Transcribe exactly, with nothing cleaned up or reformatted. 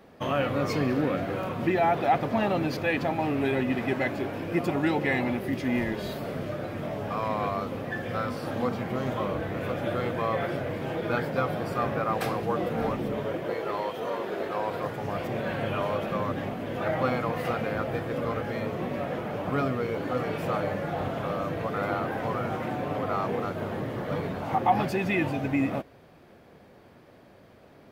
I don't say you would. B I, after, after playing on this stage, how motivated are you to get back to get to the real game in the future years? Uh, that's what you dream of. That's what you dream of. That's definitely something that I want to work towards. Being an all-star, being an all-star for my team, being an all-star, and playing on Sunday. I think it's going to be really, really, really exciting uh, when I have when I when I, when I do play. How, how much easier is it to be